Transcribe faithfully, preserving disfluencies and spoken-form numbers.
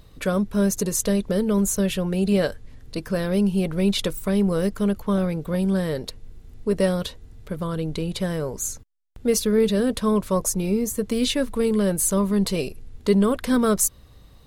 Trump posted a statement on social media declaring he had reached a framework on acquiring Greenland, without providing details. Mister Rutte told Fox News that the issue of Greenland's sovereignty did not come up